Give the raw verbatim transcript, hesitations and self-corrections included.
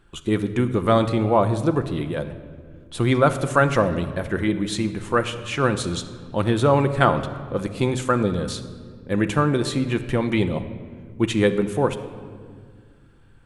gave the Duke of Valentinois his liberty again. So he left the French army after he had received fresh assurances on his own account of the king's friendliness, and returned to the siege of Piombino, which he had been forced